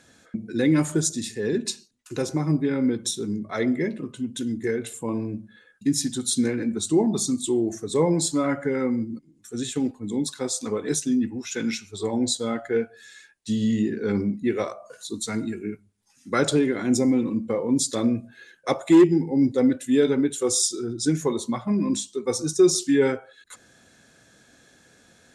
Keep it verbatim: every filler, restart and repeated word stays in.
längerfristig hält. Das machen wir mit ähm, Eigengeld und mit dem Geld von institutionellen Investoren. Das sind so Versorgungswerke, Versicherungen, Pensionskassen, aber in erster Linie berufsständische Versorgungswerke, die ähm, ihre, sozusagen ihre Beiträge einsammeln und bei uns dann abgeben, um damit wir damit was äh, Sinnvolles machen. Und was ist das? Wir